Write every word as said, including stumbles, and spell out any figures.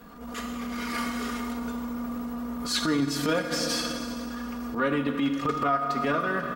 Screen's fixed, ready to be put back together.